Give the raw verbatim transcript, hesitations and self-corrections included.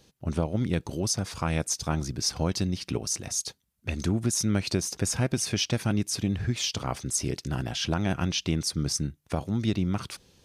und warum ihr großer Freiheitsdrang sie bis heute nicht loslässt. Wenn du wissen möchtest, weshalb es für Stefanie zu den Höchststrafen zählt, in einer Schlange anstehen zu müssen, warum wir die Macht